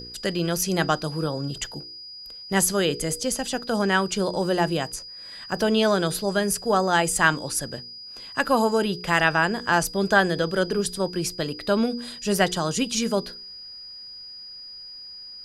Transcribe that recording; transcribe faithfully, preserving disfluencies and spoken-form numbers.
Vtedy nosí na batohu roľničku. Na svojej ceste sa však toho naučil oveľa viac. A to nie len o Slovensku, ale aj sám o sebe. Ako hovorí, karavan a spontánne dobrodružstvo prispeli k tomu, že začal žiť život